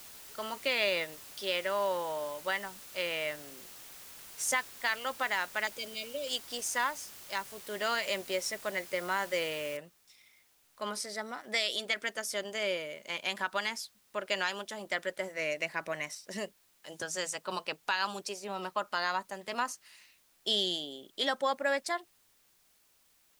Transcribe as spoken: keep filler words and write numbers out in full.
Como que quiero, bueno, em, sacarlo para, para tenerlo y quizás a futuro empiece con el tema de, ¿cómo se llama? De interpretación de, en, en japonés, porque no hay muchos intérpretes de, de japonés. Entonces es como que paga muchísimo mejor, paga bastante más y, y lo puedo aprovechar.